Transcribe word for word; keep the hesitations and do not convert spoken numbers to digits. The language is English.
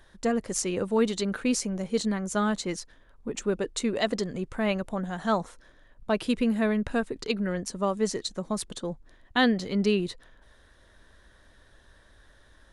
Delicacy avoided increasing the hidden anxieties which were but too evidently preying upon her health, by keeping her in perfect ignorance of our visit to the hospital, and, indeed,